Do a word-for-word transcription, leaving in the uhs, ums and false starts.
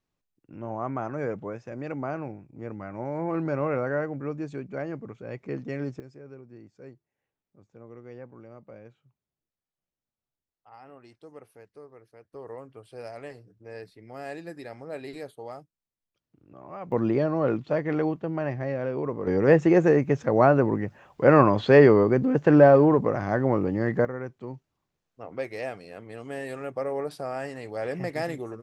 No, a mano, y puede ser mi hermano. Mi hermano, el menor, él acaba de cumplir los dieciocho años, pero sabes que él tiene licencia desde los dieciséis. Entonces no creo que haya problema para eso. Ah, no, listo, perfecto, perfecto, bro. Entonces, dale, le decimos a él y le tiramos la liga, eso va. No, ah, por liga no, él sabe que él le gusta manejar y darle duro, pero yo le voy a decir que se, que se aguante, porque, bueno, no sé, yo veo que tú este le da duro, pero ajá, como el dueño del carro eres tú. No, hombre, que a mí, a mí no me, yo no le paro bola a esa vaina. Igual es mecánico, lo